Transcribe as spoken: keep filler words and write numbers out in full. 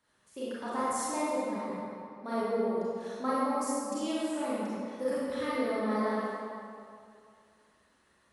Think of that splendid man, my ward, my most dear friend, the companion of my life.